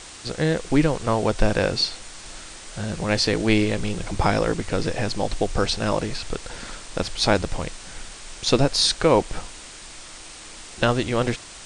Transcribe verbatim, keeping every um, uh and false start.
We don't know what that is. And when I say we, I mean the compiler, because it has multiple personalities, but that's beside the point. So that scope, now that you understand